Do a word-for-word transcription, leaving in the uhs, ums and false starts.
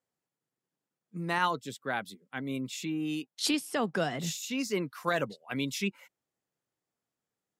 Mal just grabs you. I mean, she... She's so good. She's incredible. I mean, she...